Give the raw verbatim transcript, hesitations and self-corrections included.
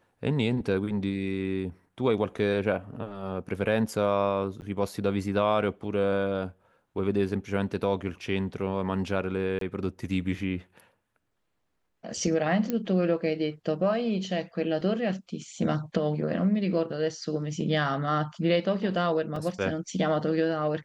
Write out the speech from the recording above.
E niente, quindi tu hai qualche, cioè, eh, preferenza sui posti da visitare oppure vuoi vedere semplicemente Tokyo, il centro, e mangiare le- i prodotti tipici? Sicuramente tutto quello che hai detto. Poi c'è quella torre altissima a Tokyo, che non mi ricordo adesso come si chiama. Ti direi Tokyo Tower, ma forse non Aspetta. si chiama Tokyo Tower.